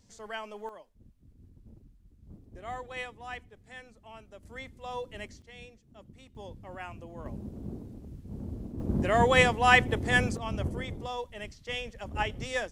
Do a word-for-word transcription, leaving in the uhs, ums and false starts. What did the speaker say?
around the world. That our way of life depends on the free flow and exchange of people around the world. That our way of life depends on the free flow and exchange of ideas